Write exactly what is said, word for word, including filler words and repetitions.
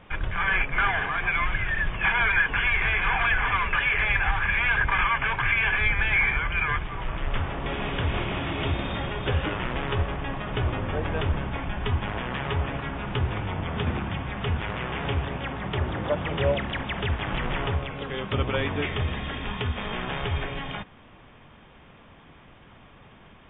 Oké, op de breedte.